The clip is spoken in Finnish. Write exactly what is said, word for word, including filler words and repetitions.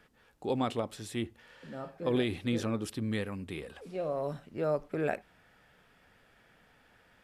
kun omat lapsesi no, kyllä, oli niin sanotusti miedon tiellä. Joo, joo kyllä.